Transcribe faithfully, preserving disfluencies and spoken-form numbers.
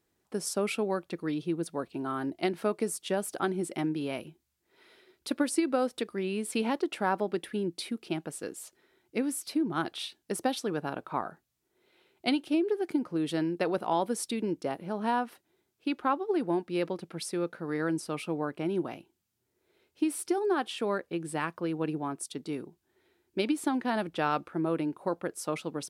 the social work degree he was working on and focus just on his M B A. To pursue both degrees, he had to travel between two campuses. It was too much, especially without a car. And he came to the conclusion that with all the student debt he'll have, he probably won't be able to pursue a career in social work anyway. He's still not sure exactly what he wants to do. Maybe some kind of job promoting corporate social responsibility